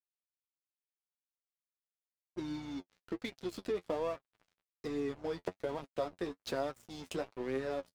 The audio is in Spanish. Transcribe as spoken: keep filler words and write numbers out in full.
Y creo que incluso te dejaba eh, modificar bastante el chasis, las ruedas,